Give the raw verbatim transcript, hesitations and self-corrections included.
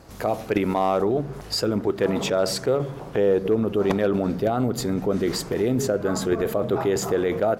ca primarul să-l împuternicească pe domnul Dorinel Munteanu, ținând cont de experiența dânsului, de faptul că este legat